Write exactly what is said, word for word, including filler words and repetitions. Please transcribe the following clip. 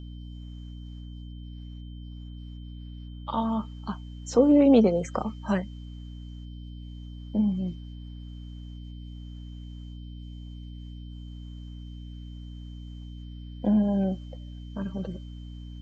ああ、あ、そういう意味でですか？はい。うんうん。うーん、なるほど。